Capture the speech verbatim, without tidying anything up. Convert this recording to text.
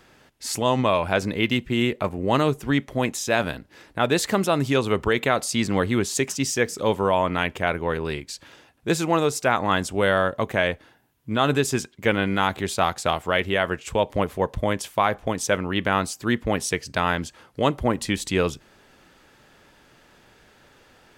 Slow-mo has an A D P of one oh three point seven. Now, this comes on the heels of a breakout season where he was sixty-sixth overall in nine category leagues. This is one of those stat lines where, okay, none of this is going to knock your socks off, right? He averaged twelve point four points, five point seven rebounds, three point six dimes, one point two steals.